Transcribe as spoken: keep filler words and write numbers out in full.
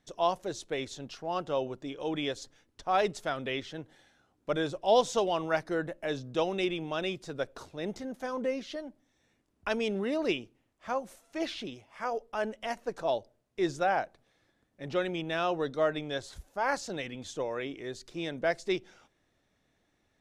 office space in Toronto with the odious Tides Foundation, but is also on record as donating money to the Clinton Foundation? I mean, really, how fishy, how unethical is that? And joining me now regarding this fascinating story is Cian Bexley.